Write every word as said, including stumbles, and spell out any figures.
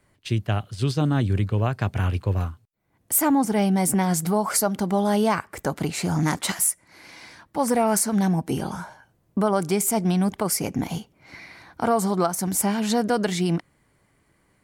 Číta Zuzana Jurigová-Kapráliková. Samozrejme, z nás dvoch som to bola ja, kto prišiel na čas. Pozrela som na mobil. Bolo desať minút po siedmej. Rozhodla som sa, že dodržím